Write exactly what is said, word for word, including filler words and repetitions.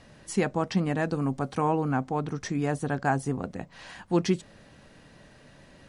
Policija počinje redovnu patrolu na području jezera Gazivode. Vučić